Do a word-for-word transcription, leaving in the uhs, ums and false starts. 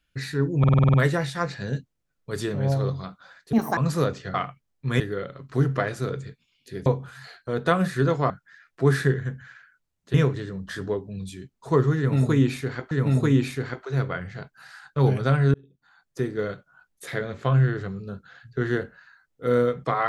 是雾霾加沙尘，我记得没错的哦，话，就挺黄色的天啊，没这个不是白色的天。这个呃，当时的话不是没有这种直播工具，或者说这种会嗯议室还这种会议嗯，室还不太完善。那我们对。当时这个采用的方式是什么呢？就是呃把